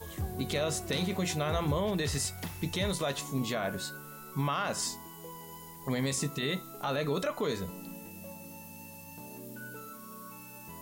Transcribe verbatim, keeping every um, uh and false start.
e que elas têm que continuar na mão desses pequenos latifundiários. Mas o M S T alega outra coisa.